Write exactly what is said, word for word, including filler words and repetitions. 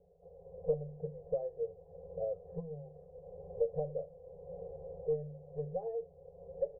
someone could be trying to uh, prove the conduct. In design